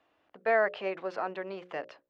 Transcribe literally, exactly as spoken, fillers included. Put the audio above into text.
The barricade was underneath it.